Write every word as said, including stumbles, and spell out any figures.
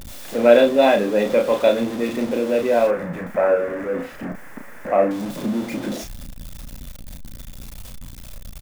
Tem várias áreas, a gente é focado em direito empresarial, a gente faz, faz tudo o que precisa.